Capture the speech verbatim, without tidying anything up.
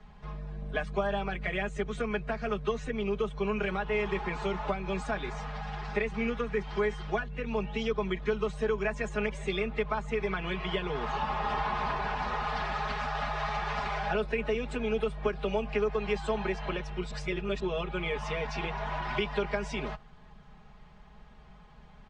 La escuadra de Marcarián se puso en ventaja a los doce minutos con un remate del defensor Juan González. Tres minutos después, Walter Montillo convirtió el dos cero gracias a un excelente pase de Manuel Villalobos. A los treinta y ocho minutos, Puerto Montt quedó con diez hombres por la expulsión del jugador de Universidad de Chile, Víctor Cancino.